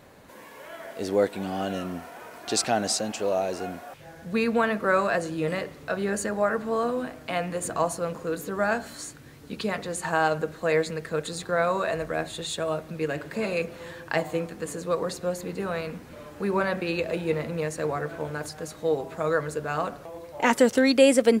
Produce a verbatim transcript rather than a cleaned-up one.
is working on and just kind of centralizing. We want to grow as a unit of U S A Water Polo, and this also includes the refs. You can't just have the players and the coaches grow and the refs just show up and be like, okay, I think that this is what we're supposed to be doing. We want to be a unit in U S A Water Polo, and that's what this whole program is about. After three days of